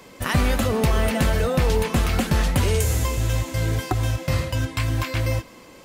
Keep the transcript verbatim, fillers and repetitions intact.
And you go wine all